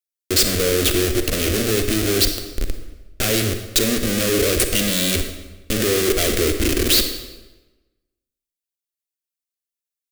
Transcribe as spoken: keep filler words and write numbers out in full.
some of those were plenty of indoor theaters. I don't know of any indoor or outdoor theaters.